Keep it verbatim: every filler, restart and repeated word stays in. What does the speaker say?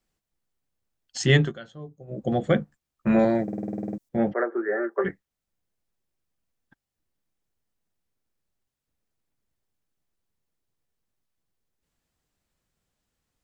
Sí, en tu caso, ¿cómo, cómo fue? ¿Cómo, cómo fueron tus días en el colegio?